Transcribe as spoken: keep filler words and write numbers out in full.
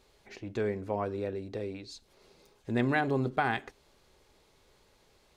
actually doing via the L E Ds. And then round on the back,